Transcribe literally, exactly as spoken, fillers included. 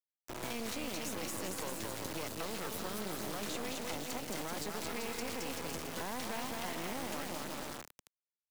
Ingeniously simple, yet overflowing with luxury and technological creativity. All that and more.